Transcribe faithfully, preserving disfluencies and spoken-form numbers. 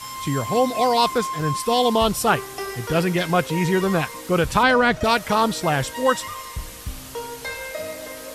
to your home or office and install them on site. It doesn't get much easier than that. Go to TireRack.com slash sports